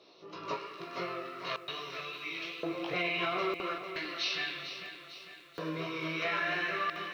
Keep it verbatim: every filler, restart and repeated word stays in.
Pay no attention to me.